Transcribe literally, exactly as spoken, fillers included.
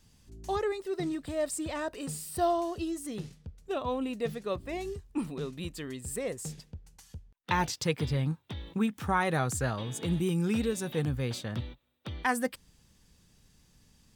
Ordering through the new K F C app is so easy. The only difficult thing will be to resist. At Ticketing, we pride ourselves in being leaders of innovation. As the